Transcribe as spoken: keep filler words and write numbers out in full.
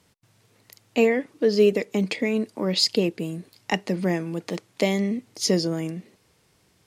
Air was either entering or escaping at the rim with a thin sizzling.